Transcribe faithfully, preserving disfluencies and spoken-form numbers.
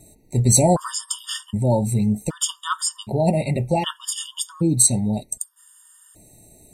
The bizarre presentation involving thirteen ducks and iguana and a platypus changed the mood somewhat.